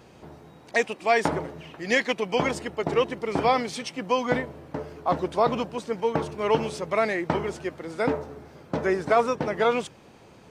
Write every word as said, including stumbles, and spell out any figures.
Ето това искаме. И ние като български патриоти призоваваме всички българи, ако това го допусне Българско народно събрание и българския президент, да излязат на гражданско